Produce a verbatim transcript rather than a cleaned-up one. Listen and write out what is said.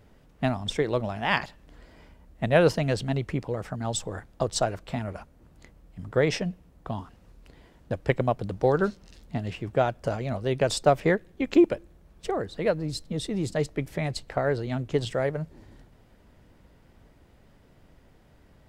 you know, on the street looking like that. And the other thing is many people are from elsewhere outside of Canada. Immigration, gone. They'll pick them up at the border, and if you've got, uh, you know, they've got stuff here, you keep it. It's yours. They got these, you see these nice big fancy cars the young kids driving?